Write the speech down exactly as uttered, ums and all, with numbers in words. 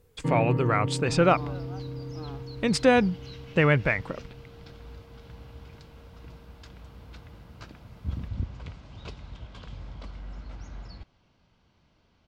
followed the routes they set up. Instead, they went bankrupt.